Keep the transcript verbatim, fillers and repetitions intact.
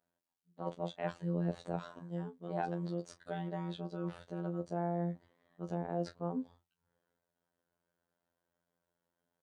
Dat was echt heel heftig. Ja, want ja. En wat, kan je daar eens wat over vertellen wat daar, wat daar uitkwam?